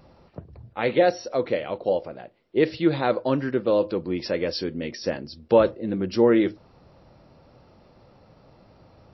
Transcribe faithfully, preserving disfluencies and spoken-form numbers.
I guess, okay, I'll qualify that. If you have underdeveloped obliques, I guess it would make sense. But in the majority of